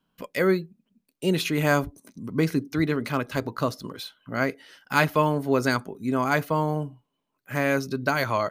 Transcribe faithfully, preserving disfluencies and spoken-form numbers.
every industry have basically three different kind of type of customers, right? iPhone, for example, you know, iPhone has the diehard.